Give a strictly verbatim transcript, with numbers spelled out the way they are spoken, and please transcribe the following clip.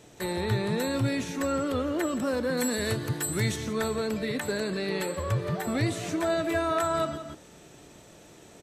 विश्वभरने विश्ववन्दितने विश्वव्याप